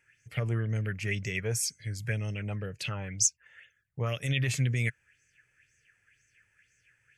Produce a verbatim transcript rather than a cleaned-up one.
You probably remember Jay Davis, who's been on a number of times. Well, in addition to being